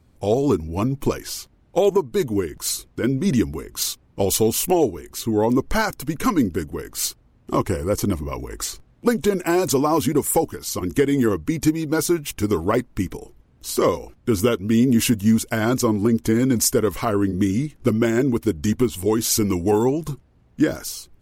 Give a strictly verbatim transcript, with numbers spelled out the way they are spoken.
All in one place. All the big wigs, then medium wigs. Also small wigs who are on the path to becoming big wigs. Okay, that's enough about wigs. LinkedIn Ads allows you to focus on getting your B two B message to the right people. So, does that mean you should use ads on LinkedIn instead of hiring me, the man with the deepest voice in the world? Yes.